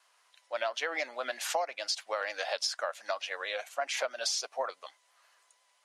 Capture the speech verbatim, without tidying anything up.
When Algerian women fought against wearing the headscarf in Algeria, French feminists supported them.